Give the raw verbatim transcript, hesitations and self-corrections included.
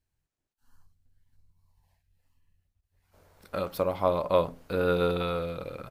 آه، بصراحة اه آه،